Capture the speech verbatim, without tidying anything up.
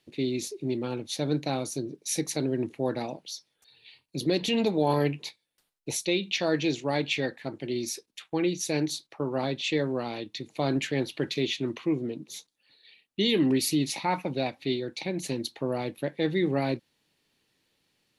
fees in the amount of seven thousand six hundred four dollars. As mentioned in the warrant, the state charges rideshare companies twenty cents per rideshare ride to fund transportation improvements. B M receives half of that fee, or ten cents per ride, for every ride